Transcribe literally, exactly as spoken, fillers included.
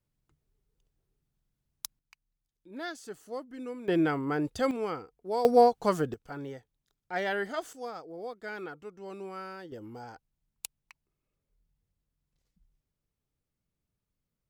Nursefoɔ binom nenam mantam a wɔrewɔ covid paneɛ. Ayarehwɛfoɔ a wɔwɔ Ghana dodoɔ no ara yɛ mmaa.